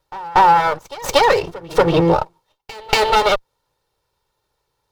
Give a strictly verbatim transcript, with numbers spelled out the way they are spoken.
uh, scary for people. And then it